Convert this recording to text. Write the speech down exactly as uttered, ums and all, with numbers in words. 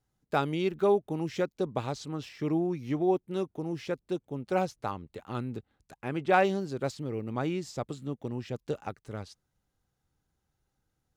تعمیٖر گوٚو کنۄہ شیتھ تہٕ باہ ہَس منٛز شروٗع یہِ ووت نہٕ کنۄہ شیتھ تہٕ کنتٔرہ ہَس تام تہِ اند تہٕ امہِ جایہِ ہٕنٛز رسم رونمٲیی سپٕز نہٕ کنۄہ شیتھ تہٕ اکتٔرہ ہَس۔